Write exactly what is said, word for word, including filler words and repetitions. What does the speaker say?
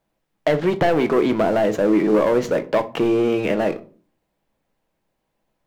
every time we go eat mala, it's like we, we were always like talking and like